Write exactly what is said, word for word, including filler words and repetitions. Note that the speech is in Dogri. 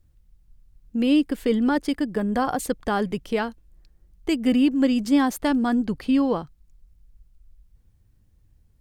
में इक फिल्मा च इक गंदा अस्पताल दिक्खेआ ते गरीब मरीजें आस्तै मन दुखी होआ।